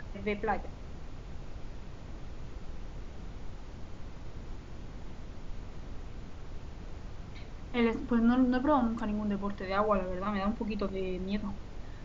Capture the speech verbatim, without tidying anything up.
de playa. El, pues no, no he probado nunca ningún deporte de agua, la verdad, me da un poquito de miedo.